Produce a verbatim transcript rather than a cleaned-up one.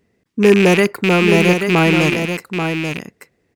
Mimeric, mimeric, mimeric, mimeric.